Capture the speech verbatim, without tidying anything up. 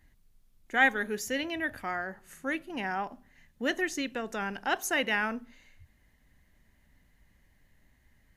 driver who's sitting in her car, freaking out, with her seatbelt on, upside down.